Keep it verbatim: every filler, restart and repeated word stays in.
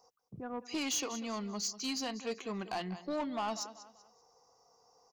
Die Europäische Union muss diese Entwicklung mit einem hohen Maß